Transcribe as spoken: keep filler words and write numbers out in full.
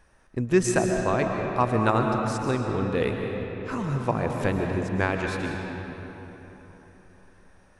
In this sad plight, Avenant exclaimed one day, "How have I offended His Majesty?"